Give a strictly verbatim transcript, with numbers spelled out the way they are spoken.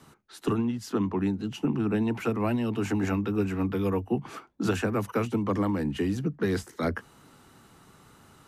stronnictwem politycznym, które nieprzerwanie od osiemdziesiątego dziewiątego roku zasiada w każdym parlamencie. I zwykle jest tak,